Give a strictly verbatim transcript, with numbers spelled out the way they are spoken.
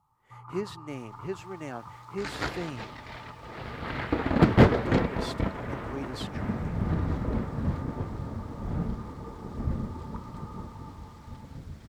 His name, his renown, his fame, the deepest and greatest joy.